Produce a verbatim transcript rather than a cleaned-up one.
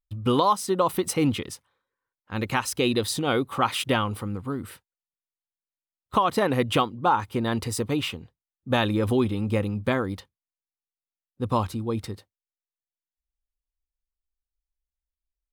blasted off its hinges, and a cascade of snow crashed down from the roof. Car ten had jumped back in anticipation, barely avoiding getting buried. The party waited.